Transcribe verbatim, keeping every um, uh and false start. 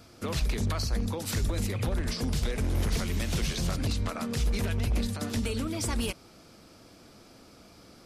Los que pasan con frecuencia por el súper, los alimentos están disparados. Y también están... De lunes a viernes.